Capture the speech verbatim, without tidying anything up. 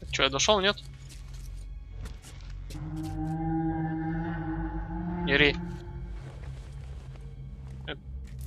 Че, я дошел, нет? Не ри.